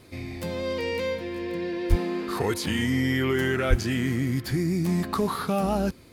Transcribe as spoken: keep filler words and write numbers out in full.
Хотіли радіти, кохати.